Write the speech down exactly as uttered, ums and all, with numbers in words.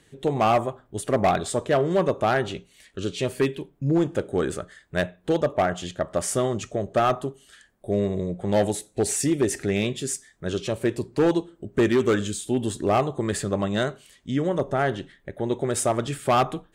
tomava os trabalhos. Só que a uma da tarde eu já tinha feito muita coisa, né? Toda a parte de captação, de contato com, com novos possíveis clientes, né? Já tinha feito todo o período ali de estudos lá no comecinho da manhã, e uma da tarde é quando eu começava de fato